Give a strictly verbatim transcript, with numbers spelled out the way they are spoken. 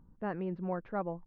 That means more trouble.